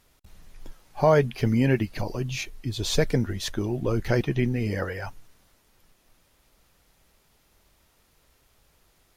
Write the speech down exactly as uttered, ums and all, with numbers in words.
Hyde Community College is a secondary school located in the area.